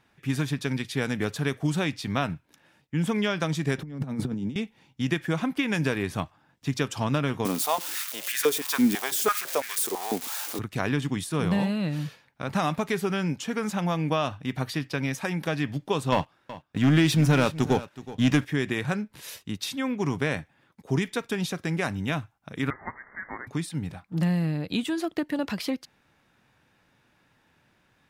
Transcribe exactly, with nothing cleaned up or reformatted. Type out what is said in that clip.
비서실장직 제안에 몇 차례 고사했지만 윤석열 당시 대통령 당선인이 이 대표와 함께 있는 자리에서 직접 전화를 걸어서 이 비서실장직을 수락했던 것으로 그렇게 알려지고 있어요. 네. 당 안팎에서는 최근 상황과 이 박 실장의 사임까지 묶어서 윤리심사를 앞두고 이 대표에 대한 이 친윤그룹의 고립작전이 시작된 게 아니냐 이런 고 있습니다. 네, 이준석 대표는 박 실장